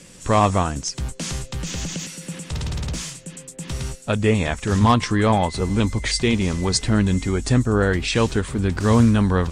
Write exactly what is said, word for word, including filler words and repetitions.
Province. A day after Montreal's Olympic Stadium was turned into a temporary shelter for the growing number of